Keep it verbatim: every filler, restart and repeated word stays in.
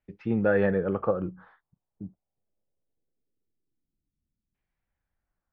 التين بقى يعني اللقاء.